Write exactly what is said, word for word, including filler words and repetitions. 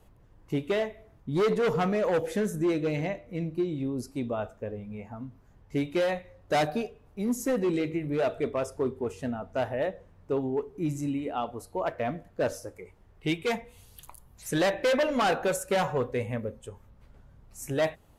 ठीक है, ये जो हमें ऑप्शंस दिए गए हैं इनके यूज की बात करेंगे हम, ठीक है, ताकि इनसे रिलेटेड भी आपके पास कोई क्वेश्चन आता है तो वो इजीली आप उसको अटेम्प्ट कर सके। ठीक है, सिलेक्टेबल मार्कर्स क्या होते हैं बच्चों? सिलेक्ट